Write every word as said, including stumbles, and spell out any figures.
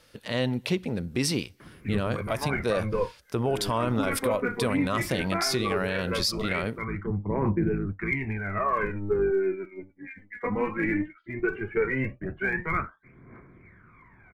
and keeping them busy. You know, I think the the more time they've got doing nothing and sitting around just, you know... nei confronti del crimine, no? Il, i famosi sindaci sciarippi, eccetera.